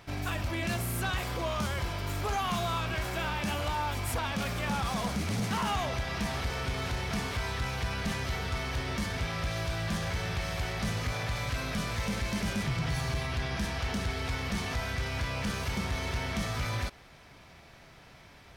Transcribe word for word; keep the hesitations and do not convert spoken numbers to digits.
I'd be in a psych ward, but all honor died a long time ago. Oh!